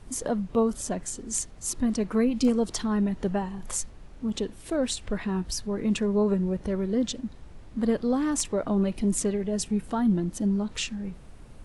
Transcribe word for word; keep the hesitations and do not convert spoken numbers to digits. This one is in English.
of both sexes spent a great deal of time at the baths, which at first perhaps were interwoven with their religion, but at last were only considered as refinements in luxury.